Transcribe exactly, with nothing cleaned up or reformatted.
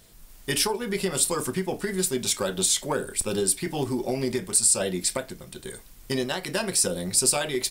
It shortly became a slur for people previously described as squares, that is, people who only did what society expected them to do. In an academic setting, society expected